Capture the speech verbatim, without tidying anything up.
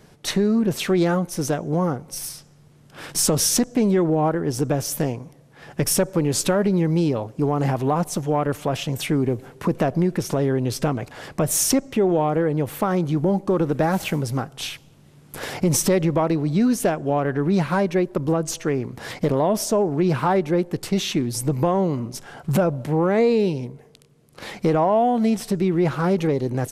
two to three ounces at once. So sipping your water is the best thing. Except when you're starting your meal, you want to have lots of water flushing through to put that mucus layer in your stomach. But sip your water and you'll find you won't go to the bathroom as much. Instead, your body will use that water to rehydrate the bloodstream. It'll also rehydrate the tissues, the bones, the brain. It all needs to be rehydrated, and that's